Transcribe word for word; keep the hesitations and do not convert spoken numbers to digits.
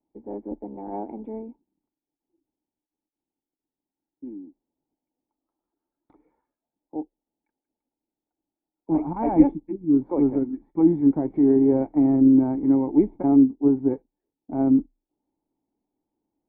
The bird with a neuro injury? Hmm. Well, well high I guess I C was, was an exclusion criteria, and uh, you know what we found was that um,